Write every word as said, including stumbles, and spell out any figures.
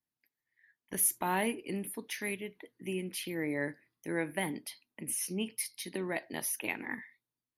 The spy infiltrated the interior through a vent and sneaked to the retina scanner.